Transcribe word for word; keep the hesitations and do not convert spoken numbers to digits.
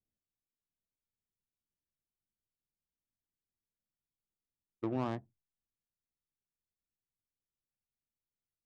Đúng rồi.